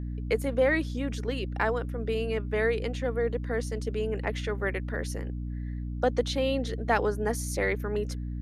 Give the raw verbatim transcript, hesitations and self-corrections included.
It's a very huge leap. I went from being a very introverted person to being an extroverted person. But the change that was necessary for me to